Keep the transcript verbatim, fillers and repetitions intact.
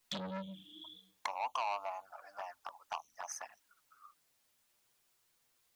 嗰個靚女靚到揼一聲